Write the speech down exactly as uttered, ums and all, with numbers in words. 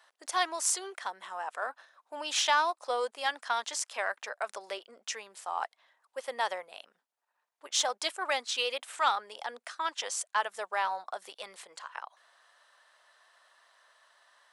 The time will soon come, however, when we shall clothe the unconscious character of the latent dream thought with another name, which shall differentiate it from the unconscious out of the realm of the infantile.